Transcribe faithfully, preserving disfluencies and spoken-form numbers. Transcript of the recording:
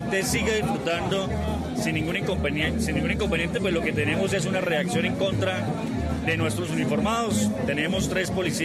Usted sigue disfrutando sin ningún inconveniente, sin ningún inconveniente, pues lo que tenemos es una reacción en contra de nuestros uniformados. Tenemos tres policías